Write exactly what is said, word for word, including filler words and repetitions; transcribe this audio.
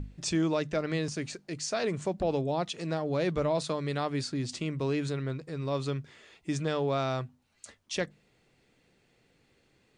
too, like that. I mean, it's ex- exciting football to watch in that way, but also, I mean, obviously his team believes in him and, and loves him. He's no uh, check